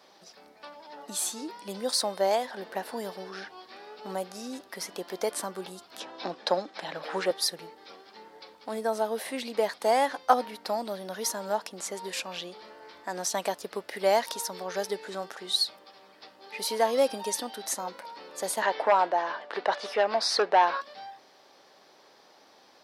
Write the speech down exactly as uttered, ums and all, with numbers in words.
Ici, les murs sont verts, le plafond est rouge. On m'a dit que c'était peut-être symbolique, on tend vers le rouge absolu. On est dans un refuge libertaire, hors du temps, dans une rue Saint-Maur qui ne cesse de changer. Un ancien quartier populaire qui s'embourgeoise de plus en plus. Je suis arrivée avec une question toute simple. Ça sert à quoi un bar, et plus particulièrement ce bar ?